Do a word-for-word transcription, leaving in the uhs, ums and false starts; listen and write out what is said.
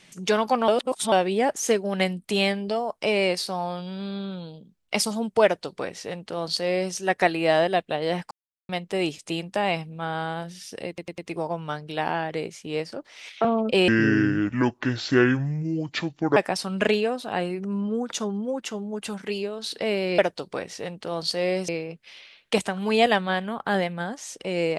Yo no conozco todavía, según entiendo, eh, son, eso es un puerto, pues, entonces la calidad de la playa es completamente distinta, es más eh, tipo con manglares y eso. Eh, Ok. Lo que sí hay mucho por acá son ríos, hay mucho, mucho, muchos ríos, eh, puerto, pues, entonces, eh, que están muy a la mano, además. eh,